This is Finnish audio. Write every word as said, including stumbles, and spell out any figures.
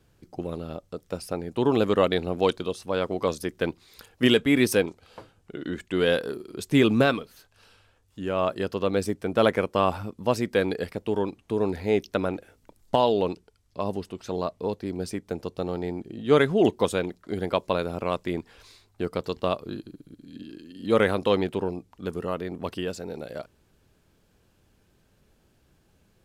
Kuvana tässä niin Turun Levyradion voitti tuossa vajaa kuukausi sitten Ville Pirisen yhtye Steel Mammoth. Ja, ja tota me sitten tällä kertaa vasiten ehkä Turun, Turun heittämän pallon avustuksella otimme sitten tota noin, niin Jori Hulkkosen yhden kappaleen tähän raatiin, joka tota, Jorihan toimii Turun Levyradion vakijäsenenä ja